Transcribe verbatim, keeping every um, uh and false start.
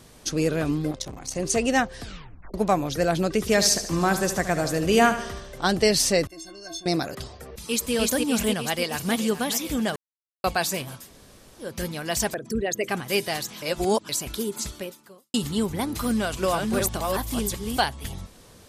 subir mucho más. Enseguida ocupamos de las noticias más destacadas del día. Antes eh, te saluda Sonia Maroto. Este otoño este, renovar este, el armario va a ser un paseo. Este otoño las aperturas de camaretas, Ebu, S-Kids, Petco y New Blanco nos lo han puesto fácil, fácil.